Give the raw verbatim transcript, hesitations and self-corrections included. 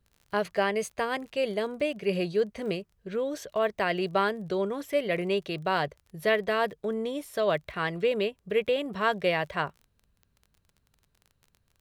अफ़गानिस्तान के लंबे गृहयुद्ध में रूस और तालिबान दोनों से लड़ने के बाद ज़रदाद उन्नीस सौ अट्ठानवे में ब्रिटेन भाग गया था।